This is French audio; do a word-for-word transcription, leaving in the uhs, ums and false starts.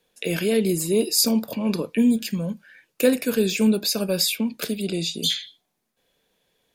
est réalisé sans prendre uniquement quelques régions d'observation privilégiées.